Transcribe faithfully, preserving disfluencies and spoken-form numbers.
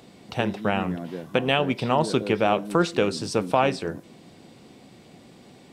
tenth round, but now we can also give out first doses of Pfizer.